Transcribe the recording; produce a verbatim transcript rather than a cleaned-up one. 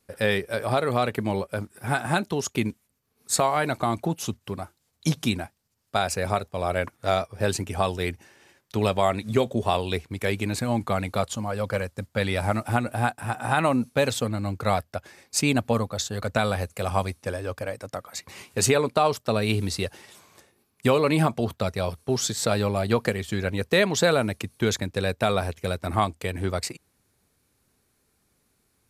Ei, Harry Harkimolla, hän, hän tuskin saa ainakaan kutsuttuna ikinä pääsee Hartwall äh, Helsinki-halliin tulevaan joku halli, mikä ikinä se onkaan, niin katsomaan Jokereiden peliä. Hän, hän, hän, hän on persona non grata siinä porukassa, joka tällä hetkellä havittelee Jokereita takaisin. Ja siellä on taustalla ihmisiä, joilla on ihan puhtaat jauhot pussissaan, jolla on jokerisydän. Ja Teemu Selännekin työskentelee tällä hetkellä tämän hankkeen hyväksi.